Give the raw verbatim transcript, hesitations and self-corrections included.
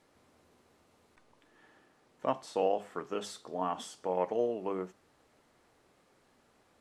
That's all for this glass bottle.